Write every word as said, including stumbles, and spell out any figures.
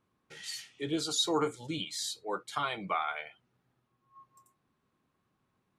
It is a sort of lease or time buy.